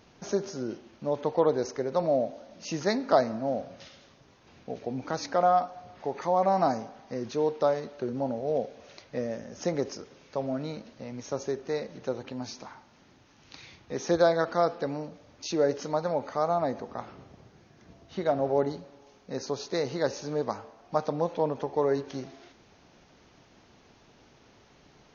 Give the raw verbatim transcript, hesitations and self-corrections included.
説のところですけれども、自然界のこう昔からこう変わらない状態というものを、えー、先月ともに見させていただきました。世代が変わっても地はいつまでも変わらないとか、日が昇りそして日が沈めばまた元のところへ行き、